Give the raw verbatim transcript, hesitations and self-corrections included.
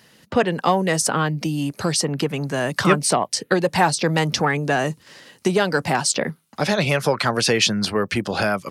put an onus on the person giving the consult yep. or the pastor mentoring the the younger pastor. I've had a handful of conversations where people have